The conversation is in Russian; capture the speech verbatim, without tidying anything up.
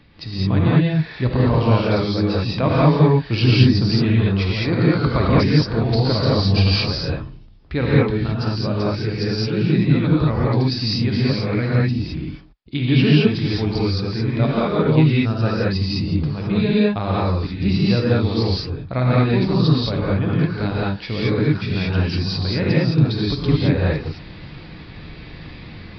Внимание, я продолжаю развивать метафору жизнь современного человека по поездке по Скоростному шоссе. Первые пятнадцать-двадцать лет жизни ребенок проводит в семье своих родителей. Или же, если использовать эту метафору, едет на заднем сиденье автомобиля, а впереди сидят взрослые. Рано или поздно наступает момент, когда человек начинает жить самостоятельно, то есть покидает